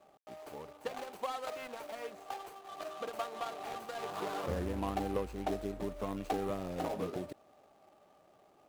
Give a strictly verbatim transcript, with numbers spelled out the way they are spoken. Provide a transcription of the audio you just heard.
Tell them for Robina Ace. But the bang bang and very cloud. Early morning love, she get it good from she ride. But it